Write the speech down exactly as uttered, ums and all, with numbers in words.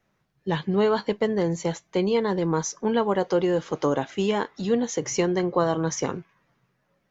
Las nuevas dependencias tenían además un laboratorio de fotografía y una sección de encuadernación.